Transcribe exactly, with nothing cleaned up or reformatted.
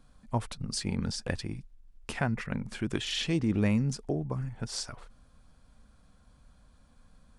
often see Miss Etty cantering through the shady lanes all by herself.